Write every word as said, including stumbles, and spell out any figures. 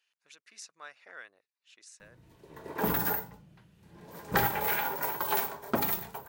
There's a piece of my hair in it, she said.